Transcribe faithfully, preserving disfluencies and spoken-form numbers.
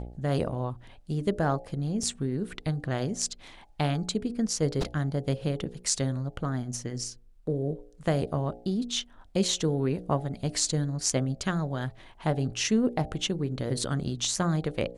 They are either balconies, roofed and glazed, and to be considered under the head of external appliances, or they are each a story of an external semi-tower, having true aperture windows on each side of it.